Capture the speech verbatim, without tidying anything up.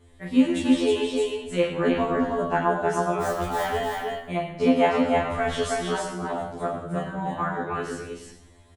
Huge machines, they record the bowels of our planet and dig out precious blood from the mineral arteries.